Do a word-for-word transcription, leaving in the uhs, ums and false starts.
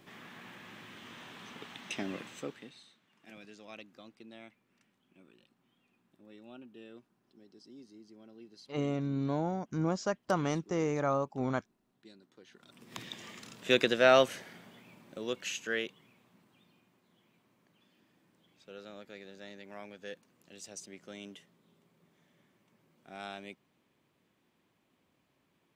Camera focus. Anyway, there's a lot of gunk in there and everything. And what you want to do to make this easy is you want to leave this. Eh, no, no exactamente he grabado con una. Be on the push rod. If you look at the valve, it looks straight, so it doesn't look like there's anything wrong with it. It just has to be cleaned. Um, it